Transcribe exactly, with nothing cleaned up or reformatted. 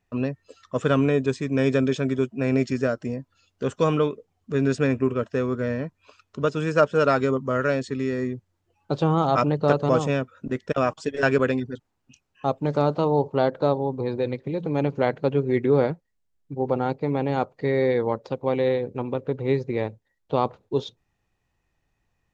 हमने। और फिर हमने जैसी नई जनरेशन की जो नई-नई चीज़ें आती हैं, तो उसको हम लोग बिज़नेस में इंक्लूड करते हुए गए हैं। तो बस उसी हिसाब से सर आगे ब बढ़ रहे हैं, इसीलिए अच्छा हाँ, आप आपने कहा तक था ना, पहुँचे हैं अब। देखते हैं अब आपसे भी आगे बढ़ेंगे फिर। आपने कहा था वो फ्लैट का वो भेज देने के लिए, तो मैंने फ्लैट का जो वीडियो है वो बना के मैंने आपके व्हाट्सएप वाले नंबर पे भेज दिया है। तो आप उस